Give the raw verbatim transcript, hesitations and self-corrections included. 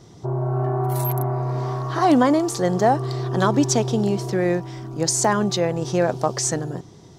Hi, my name's Linda, and I'll be taking you through your sound journey here at Vox Cinema.